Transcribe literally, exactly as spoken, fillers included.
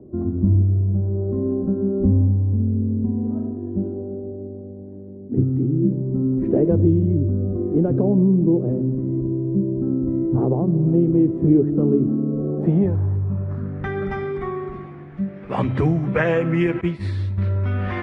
Mit dir steigert ich in a Gondel ein, aber wann ich mich fürchterlich fürcht. Wann du bei mir bist,